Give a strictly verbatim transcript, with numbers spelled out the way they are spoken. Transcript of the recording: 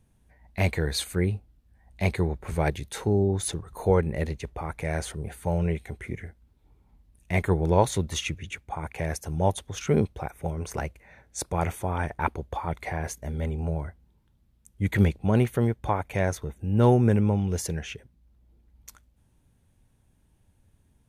Anchor is free. Anchor will provide you tools to record and edit your podcast from your phone or your computer. Anchor will also distribute your podcast to multiple streaming platforms like Spotify, Apple Podcasts, and many more. You can make money from your podcast with no minimum listenership.